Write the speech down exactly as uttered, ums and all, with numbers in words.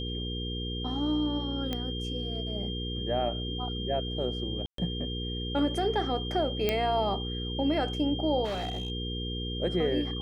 酒。哦，了解。比较比较特殊的。哦，真的好特别哦，我没有听过哎。而且